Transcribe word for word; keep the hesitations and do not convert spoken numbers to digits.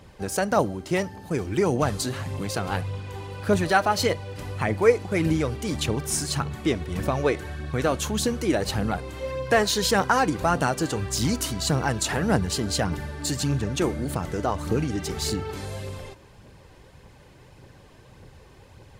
的三到五天会有六万只海龟上岸。科学家发现，海龟会利用地球磁场辨别方位，回到出生地来产卵。但是像阿里巴达这种集体上岸产卵的现象，至今仍旧无法得到合理的解释。